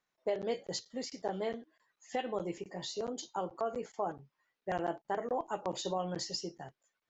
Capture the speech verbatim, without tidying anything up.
Permet explícitament fer modificacions al codi font per adaptar-lo a qualsevol necessitat.